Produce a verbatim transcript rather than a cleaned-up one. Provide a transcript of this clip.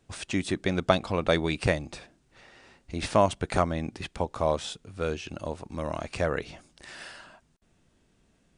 due to it being the bank holiday weekend. He's fast becoming this podcast's version of Mariah Carey.